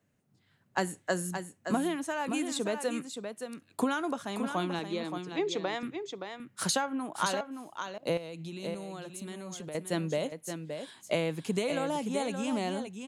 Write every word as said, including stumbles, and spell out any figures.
אז, אז, אז, מה שאני מנסה להגיד זה שבעצם, שבעצם, כולנו בחיים יכולים להגיע למצבים שבהם, שבהם, חשבנו, חשבנו, גילינו על עצמנו שבעצם ב', וכדי לא להגיע לגימל,